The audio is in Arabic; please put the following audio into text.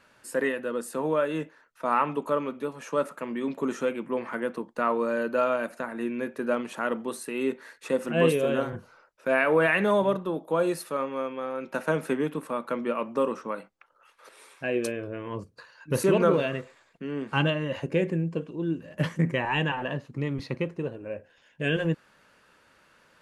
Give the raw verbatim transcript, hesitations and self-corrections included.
السريع ده، بس هو ايه، فعنده كرم الضيافة شوية، فكان بيقوم كل شوية يجيب لهم حاجات وبتاع، وده يفتح لي النت، ده مش عارف بص ايه، شايف البوست ايوه ده. ايوه. ف ويعني هو برضه كويس، فما ما انت فاهم في بيته، فكان بيقدره شوية. ايوه ايوه فاهم قصدك. بس برضه سيبنا. يعني مم. انا حكايه ان انت بتقول جعانه على ألف جنيه، مش حكايه كده، خلي بالك. يعني انا